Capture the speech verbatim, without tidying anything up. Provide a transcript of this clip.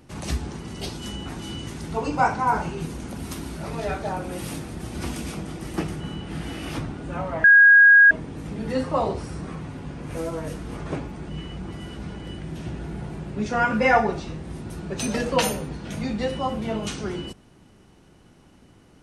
Cause we about tired of eating. I'm gonna y'all tired of me. It's alright. You this close. Alright. We trying to bear with you. But you this close. You this close to get on the street.